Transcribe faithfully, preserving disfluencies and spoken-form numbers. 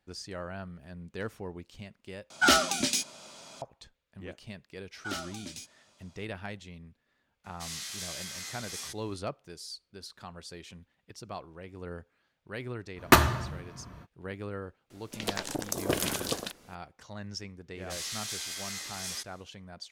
the C R M, and therefore we can't get out, and yeah. we can't get a true read. And data hygiene, um, you know, and, and kind of to close up this this conversation, it's about regular regular data audits, right? It's regular looking at uh, cleansing the data. Yeah. It's not just one time establishing that